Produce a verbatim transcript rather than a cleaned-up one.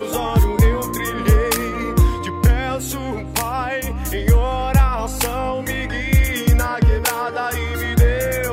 olhos eu trilhei, te peço, Pai, em oração me guie na guinada e me dê